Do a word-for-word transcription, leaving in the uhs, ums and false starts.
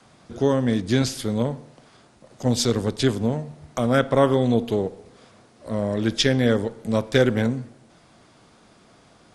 Кое ми е единствено консервативно, а най-правилното а, лечение на термин